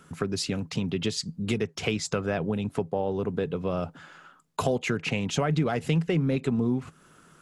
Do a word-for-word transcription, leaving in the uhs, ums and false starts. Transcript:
for this young team to just get a taste of that winning football, a little bit of a culture change. So I do. I think they make a move.